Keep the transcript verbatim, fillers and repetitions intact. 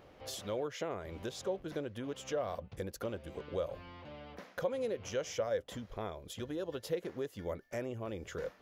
Snow or shine, this scope is going to do its job, and it's going to do it well. Coming in at just shy of two pounds, you'll be able to take it with you on any hunting trip.